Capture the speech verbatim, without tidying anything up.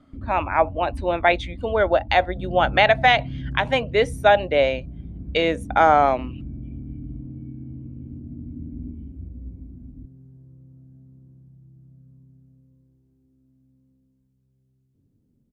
come. I want to invite you. You can wear whatever you want. Matter of fact, I think this Sunday is um